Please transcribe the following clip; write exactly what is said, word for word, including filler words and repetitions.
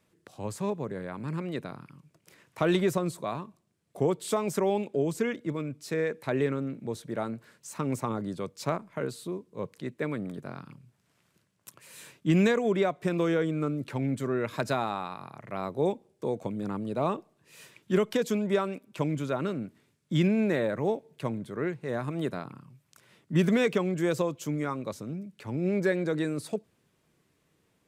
벗어버려야만 합니다. 달리기 선수가 고추장스러운 옷을 입은 채 달리는 모습이란 상상하기조차 할 수 없기 때문입니다. 인내로 우리 앞에 놓여있는 경주를 하자라고 또 권면합니다. 이렇게 준비한 경주자는 인내로 경주를 해야 합니다. 믿음의 경주에서 중요한 것은 경쟁적인 속